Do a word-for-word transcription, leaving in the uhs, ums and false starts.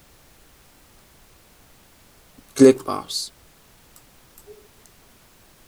Click pause.